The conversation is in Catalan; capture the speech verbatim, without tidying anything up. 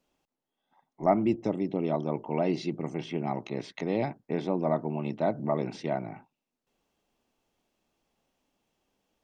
L'àmbit territorial del col·legi professional que es crea és el de la Comunitat Valenciana.